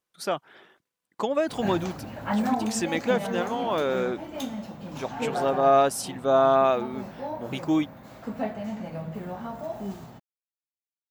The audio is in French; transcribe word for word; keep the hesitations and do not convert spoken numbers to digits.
Tout ça. Quand on va être au mois d'août, je me dis que ces mecs-là finalement, heu, genre Kurzawa, Silva, heu, bon Rico il 급할 때는 그냥 연필로 하고 음.